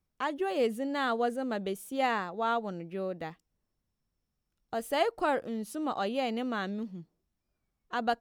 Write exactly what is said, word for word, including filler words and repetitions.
Adwo yɛ dzin a wɔdze ma basia a wɔawo no dwoowda. Ɔsɛe kɔr nsu ma ɔyɛɛ ne maame hu. Aba